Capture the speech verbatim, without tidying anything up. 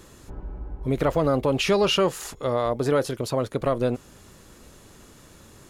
У микрофона Антон Челышев, обозреватель «Комсомольской правды».